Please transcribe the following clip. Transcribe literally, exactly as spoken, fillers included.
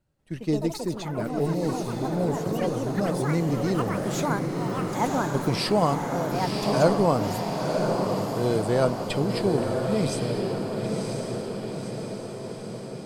Türkiye'deki seçimler, o mu olsun, bu mu olsun falan, bunlar önemli değil onlar. Şu an Erdoğan. Bakın şu an Erdoğan veya Çavuşoğlu neyse